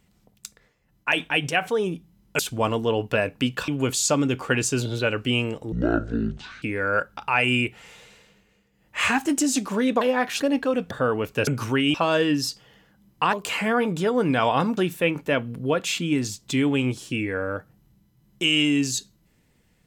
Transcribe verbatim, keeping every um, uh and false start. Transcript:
I, I definitely just one a little bit because with some of the criticisms that are being leveled here, I have to disagree, but I'm actually going to go to her with this. Agree, because I Karen Gillan, though, I really think that what she is doing here is